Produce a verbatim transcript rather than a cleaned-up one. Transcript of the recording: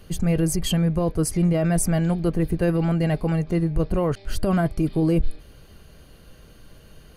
me i rrezikshëm i botës, lindja e mesme nuk do të rifitoj vëmendjen e komunitetit botror, shton artikulli.